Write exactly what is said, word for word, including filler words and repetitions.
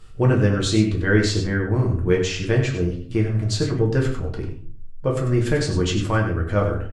One of them received a very severe wound, which eventually gave him considerable difficulty, but from the effects of which he finally recovered.